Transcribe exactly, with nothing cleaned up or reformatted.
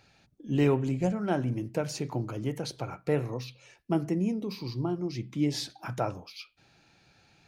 Le obligaron a alimentarse con galletas para perros, manteniendo sus manos y pies atados.